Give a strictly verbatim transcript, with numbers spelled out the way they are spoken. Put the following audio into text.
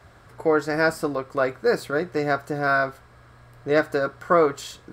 of course, it has to look like this, right? They have to have, they have to approach